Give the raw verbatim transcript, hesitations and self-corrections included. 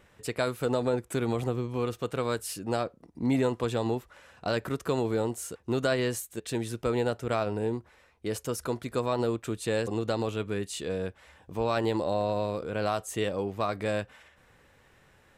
Ciekawy fenomen, który można by było rozpatrywać na milion poziomów, ale krótko mówiąc, nuda jest czymś zupełnie naturalnym. Jest to skomplikowane uczucie. Nuda może być wołaniem o relację, o uwagę.